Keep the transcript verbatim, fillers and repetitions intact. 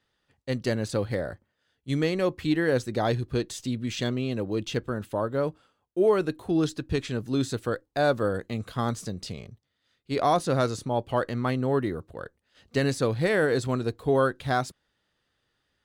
and Dennis O'Hare. You may know Peter as the guy who put Steve Buscemi in a wood chipper in Fargo, or the coolest depiction of Lucifer ever in Constantine. He also has a small part in Minority Report. Dennis O'Hare is one of the core cast